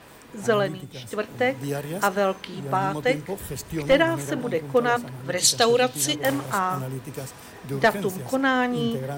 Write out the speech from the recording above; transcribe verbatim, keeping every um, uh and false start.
Zelený čtvrtek a Velký pátek, která se bude konat v restauraci M A. Datum konání